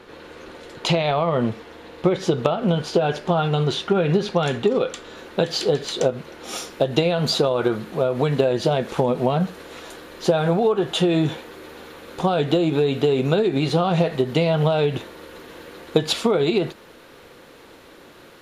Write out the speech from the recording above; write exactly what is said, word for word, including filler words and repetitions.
tower and press the button and it starts playing on the screen. This won't do it. That's, that's a, a downside of uh, Windows eight point one. So in order to play D V D movies, I had to download, it's free, it,